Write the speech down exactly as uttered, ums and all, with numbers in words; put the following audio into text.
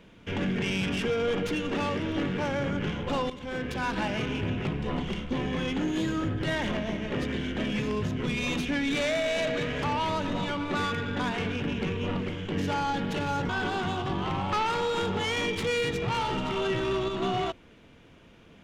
Be sure to hold her, hold her tight. When you dance, you'll squeeze her, yeah, with all your might. Such a love, oh, when she's close to you.